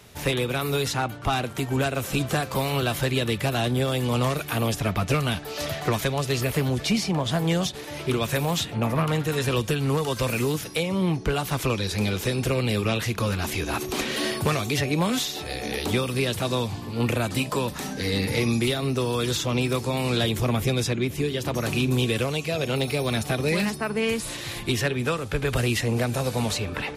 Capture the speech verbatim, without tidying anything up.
celebrando esa particular cita con la feria de cada año en honor a nuestra patrona. Lo hacemos desde hace muchísimos años y lo hacemos normalmente desde el Hotel Nuevo Torreluz en Plaza Flores, en el centro neurálgico de la ciudad. Bueno, aquí seguimos. Eh, Jordi ha estado un ratico eh, enviando el sonido con la información de servicio. Ya está por aquí mi Verónica. Verónica, buenas tardes. Buenas tardes. Y servidor, Pepe París, encantado como siempre.